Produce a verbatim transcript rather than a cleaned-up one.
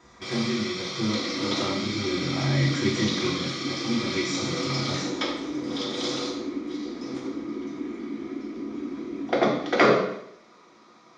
根据你的歌歌单就是来推荐歌的，风格类似的。